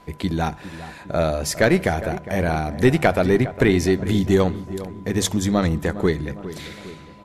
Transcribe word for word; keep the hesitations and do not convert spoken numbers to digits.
e chi l'ha uh, scaricata era dedicata alle riprese video ed esclusivamente a quelle.